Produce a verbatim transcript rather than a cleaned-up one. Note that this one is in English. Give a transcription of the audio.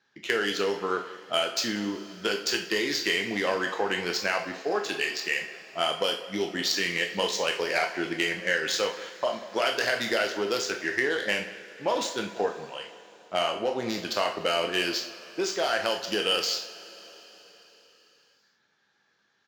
It carries over uh, to the today's game. We are recording this now before today's game, uh, but you'll be seeing it most likely after the game airs. So I'm glad to have you guys with us if you're here. And most importantly, uh, what we need to talk about is this guy helped get us